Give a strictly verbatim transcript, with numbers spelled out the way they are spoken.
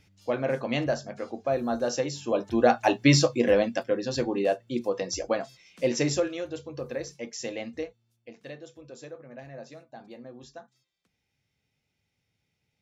¿Cuál me recomiendas? Me preocupa el Mazda seis, su altura al piso y reventa. Priorizo seguridad y potencia. Bueno, el seis All New dos punto tres, excelente. El tres dos punto cero, primera generación, también me gusta.